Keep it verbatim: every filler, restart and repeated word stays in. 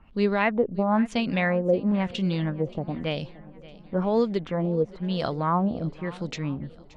We arrived at Vaughan Saint Mary late in the afternoon of the second day. The whole of the journey was to me a long and tearful dream.